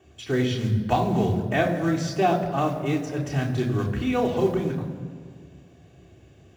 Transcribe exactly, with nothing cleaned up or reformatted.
administration bungled every step of its attempted repeal, hoping the